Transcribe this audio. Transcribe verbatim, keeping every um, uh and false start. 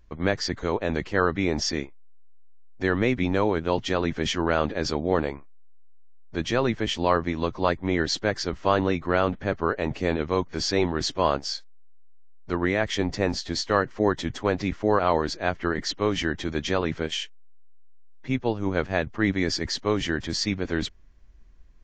of Mexico and the Caribbean Sea. There may be no adult jellyfish around as a warning. The jellyfish larvae look like mere specks of finely ground pepper and can evoke the same response. The reaction tends to start four to twenty-four hours after exposure to the jellyfish. People who have had previous exposure to sea bathers